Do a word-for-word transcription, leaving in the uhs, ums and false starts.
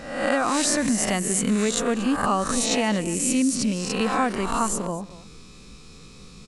There are circumstances in which what he called Christianity seems to me to be hardly possible.